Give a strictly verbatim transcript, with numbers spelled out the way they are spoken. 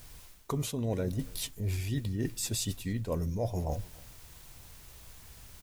Comme son nom l'indique, Villiers se situe dans le Morvan.